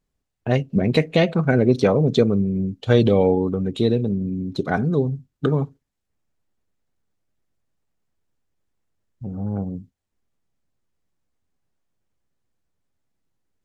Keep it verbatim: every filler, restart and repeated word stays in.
Ấy, bản cắt cát có phải là cái chỗ mà cho mình thuê đồ đồ này kia để mình chụp ảnh luôn đúng không? À,